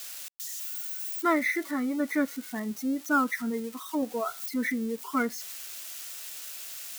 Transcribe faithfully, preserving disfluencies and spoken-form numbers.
曼施坦因的这次反击造成的一个后果，就是以库尔斯